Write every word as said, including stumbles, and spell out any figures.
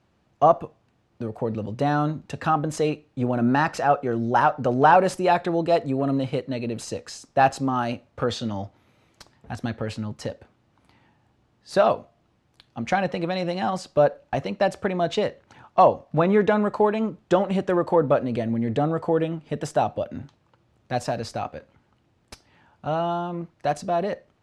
up, the record level down. To compensate, you want to max out your loud, the loudest the actor will get, you want them to hit negative six. That's my personal, that's my personal tip. So, I'm trying to think of anything else, but I think that's pretty much it. Oh, when you're done recording, don't hit the record button again. When you're done recording, hit the stop button. That's how to stop it. Um, that's about it.